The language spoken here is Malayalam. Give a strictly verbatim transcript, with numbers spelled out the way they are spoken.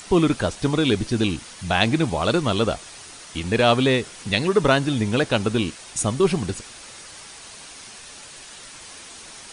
പോലൊരു കസ്റ്റമറെ ലഭിച്ചതിൽ ബാങ്കിന് വളരെ നല്ലതാ. ഇന്ന് രാവിലെ ഞങ്ങളുടെ ബ്രാഞ്ചിൽ നിങ്ങളെ കണ്ടതിൽ സന്തോഷമുണ്ട് സർ.